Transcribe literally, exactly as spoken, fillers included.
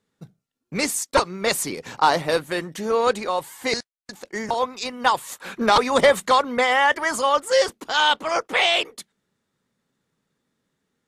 Mister Messi, I have endured your filth long enough. Now you have gone mad with all this purple paint.